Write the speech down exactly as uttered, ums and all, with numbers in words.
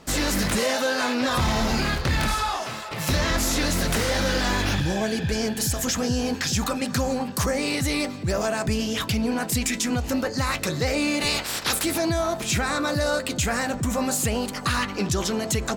Just the devil I know. That's just the devil I morally bent, the selfish way in, cause you got me going crazy. Where would I be? How can you not see? Treat you nothing but like a lady. I've given up, try my luck, you're trying to prove I'm a saint. I indulge and I take a